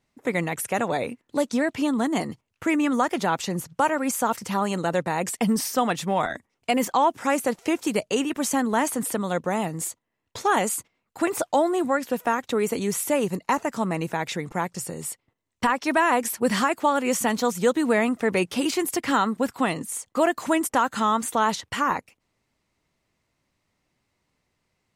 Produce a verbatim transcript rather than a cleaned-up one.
for your next getaway, like European linen, premium luggage options, buttery soft Italian leather bags, and so much more. And is all priced at fifty to eighty percent less than similar brands. Plus, Quince only works with factories that use safe and ethical manufacturing practices. Pack your bags with high-quality essentials you'll be wearing for vacations to come with Quince. Go to quince.com slash pack